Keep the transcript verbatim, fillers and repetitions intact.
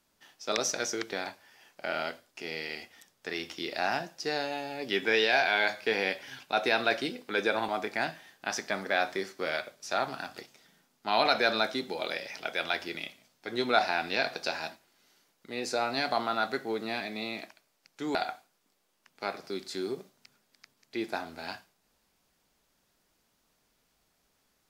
Selesai sudah. Oke, tricky aja gitu ya. Oke, latihan lagi belajar matematika asik dan kreatif bersama Apik. Mau latihan lagi? Boleh. Latihan lagi nih. Penjumlahan ya, pecahan. Misalnya Paman Apik punya ini dua per tujuh ditambah